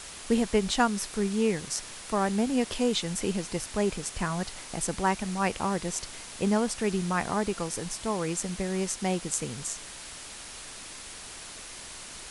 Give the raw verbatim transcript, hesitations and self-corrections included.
We have been chums for years, for on many occasions he has displayed his talent as a black and white artist in illustrating my articles and stories in various magazines.